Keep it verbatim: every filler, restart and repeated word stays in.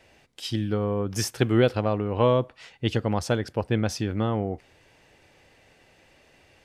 qu'il a distribué à travers l'Europe et qui a commencé à l'exporter massivement au